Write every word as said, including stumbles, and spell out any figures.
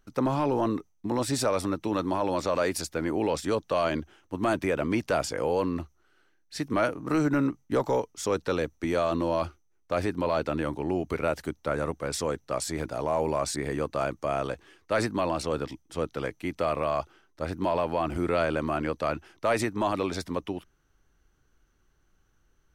että mä haluan, mulla on sisällä sellainen tunne, että mä haluan saada itsestäni ulos jotain, mutta mä en tiedä mitä se on. Sitten mä ryhdyn joko soittelee pianoa, tai sitten mä laitan jonkun luupin rätkyttää ja rupean soittaa siihen tai laulaa siihen jotain päälle. Tai sitten mä alan soittelemaan kitaraa, tai sitten mä alan vaan hyräilemään jotain. Tai sitten mahdollisesti mä tuut